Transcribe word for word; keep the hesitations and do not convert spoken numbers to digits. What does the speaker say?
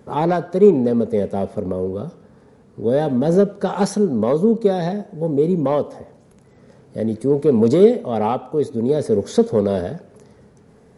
आला तरीन नेमतें अता फरमाऊँगा। गोया मज़हब का असल मौजू क्या है, वो मेरी मौत है। यानी चूँकि मुझे और आपको इस दुनिया से रुखसत होना है,